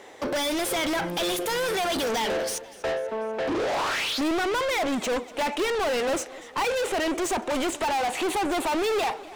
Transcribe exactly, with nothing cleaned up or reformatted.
pueden hacerlo, el Estado debe ayudarlos. Mi mamá me ha dicho que aquí en Morelos hay diferentes apoyos para las jefas de familia.